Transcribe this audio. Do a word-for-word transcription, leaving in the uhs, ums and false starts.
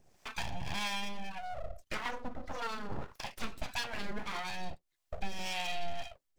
Ahora un poco como esta trama, a ver, eh,